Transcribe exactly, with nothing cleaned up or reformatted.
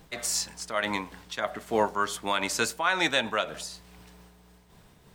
It's starting in chapter four, verse one. He says, "Finally then, brothers,